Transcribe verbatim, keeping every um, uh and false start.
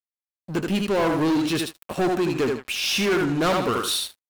the people are really just hoping the sheer numbers